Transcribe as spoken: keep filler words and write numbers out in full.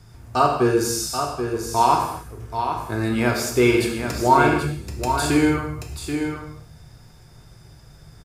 Up is up is off, off, and then you have stage, you have one, stage one, two, two.